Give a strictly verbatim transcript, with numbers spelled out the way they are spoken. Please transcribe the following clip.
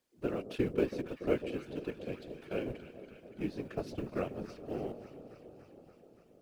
There are two basic approaches to dictating code, using custom grammars or